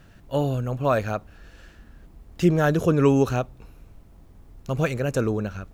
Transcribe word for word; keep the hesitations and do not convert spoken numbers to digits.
โอ้น้องพลอยครับทีมงานทุกคนรู้ครับน้องพลอยเองก็น่าจะรู้นะครับ